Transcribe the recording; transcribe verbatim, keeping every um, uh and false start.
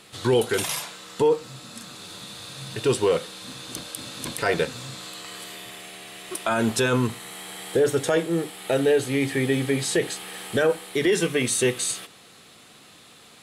broken, but it does work, kinda. And um, there's the Titan and there's the E three D V six. Now it is a V six,